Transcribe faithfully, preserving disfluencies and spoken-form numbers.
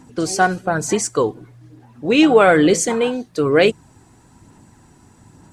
to San Francisco. We were listening to Ray